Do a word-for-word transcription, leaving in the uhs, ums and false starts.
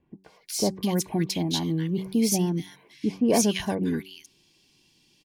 gets more attention. I mean, you see them, you see other parties